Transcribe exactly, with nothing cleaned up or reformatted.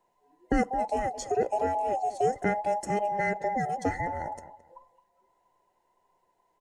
مبلغ چرا ایرانی یکی از غمگین‌ترین مردمان جهانند.